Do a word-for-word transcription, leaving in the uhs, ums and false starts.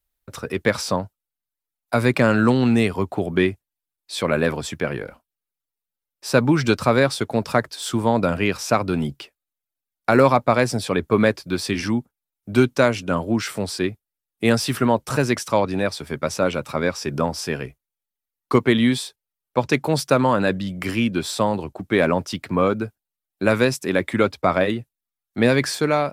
et perçant, avec un long nez recourbé sur la lèvre supérieure. Sa bouche de travers se contracte souvent d'un rire sardonique. Alors apparaissent sur les pommettes de ses joues deux taches d'un rouge foncé, et un sifflement très extraordinaire se fait passage à travers ses dents serrées. Coppelius portait constamment un habit gris de cendre coupé à l'antique mode, la veste et la culotte pareilles, mais avec cela